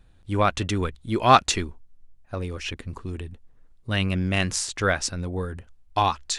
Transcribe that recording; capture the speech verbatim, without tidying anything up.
You ought to do it. You ought to, Alyosha concluded, laying immense stress on the word ought.